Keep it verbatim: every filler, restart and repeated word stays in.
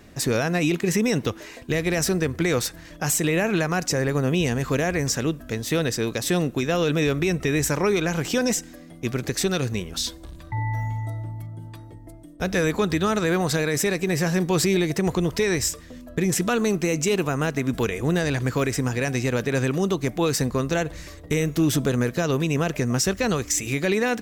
ciudadana y el crecimiento, la creación de empleos, acelerar la marcha de la economía, mejorar en salud, pensiones, educación, cuidado del medio ambiente, desarrollo de las regiones y protección a los niños. Antes de continuar, debemos agradecer a quienes hacen posible que estemos con ustedes, principalmente a Yerba Mate Viporé, una de las mejores y más grandes yerbateras del mundo que puedes encontrar en tu supermercado o mini market más cercano. Exige calidad,